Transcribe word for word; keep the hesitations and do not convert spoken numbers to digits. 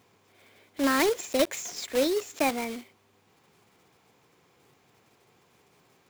nine six three seven.